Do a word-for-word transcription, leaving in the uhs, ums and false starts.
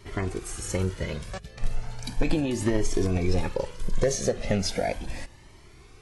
Friends, it's the same thing. We can use this as an example. This is a pinstripe.